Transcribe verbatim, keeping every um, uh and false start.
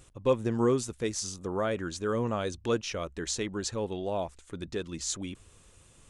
Above them rose the faces of the riders, their own eyes bloodshot, their sabers held aloft for the deadly sweep.